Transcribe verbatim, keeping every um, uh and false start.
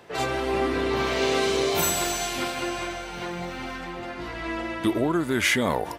To order this show